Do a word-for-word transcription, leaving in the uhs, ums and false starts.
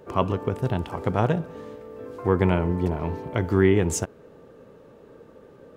public with it and talk about it. We're gonna, you know, agree and say,